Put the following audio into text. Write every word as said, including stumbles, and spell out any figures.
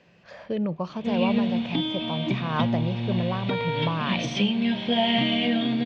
คือหนูก็เข้าใจว่ามันจะแคสเสร็จตอนเช้า แต่นี่คือมันลากมาถึงบ่าย I've seen your flag on the